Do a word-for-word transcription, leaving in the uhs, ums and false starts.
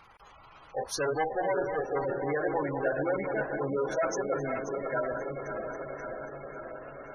Observó cómo la fotometría de movilidad iónica podía usarse para identificar la enfermedad.